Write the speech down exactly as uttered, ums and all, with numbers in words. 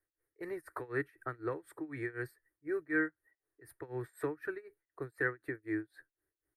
In his college and law school years, Uyghur espoused socially conservative views.